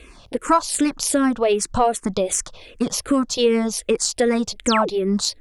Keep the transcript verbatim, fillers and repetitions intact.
The cross slipped sideways past the disc, its courtiers, its stellated guardians.